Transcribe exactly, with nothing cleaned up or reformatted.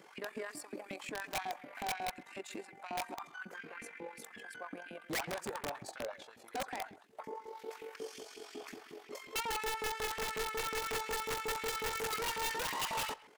He, he has to make sure that uh, the pitch is above one hundred decibels, which is what we need. Yeah, that's a wrong start actually. If you can okay.